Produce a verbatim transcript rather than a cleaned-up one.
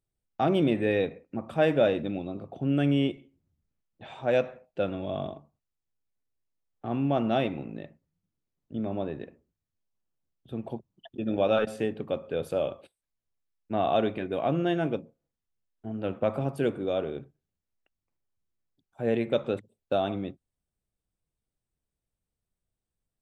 アニメで、まあ、海外でもなんかこんなに流行ったのはあんまないもんね。今までで。その国内での話題性とかってはさ、まああるけど、あんなになんか、なんだろう、爆発力がある流行り方したアニメ。